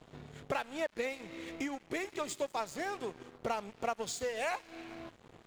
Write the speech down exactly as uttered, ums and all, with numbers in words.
para mim é bem, e o bem que eu estou fazendo, para você é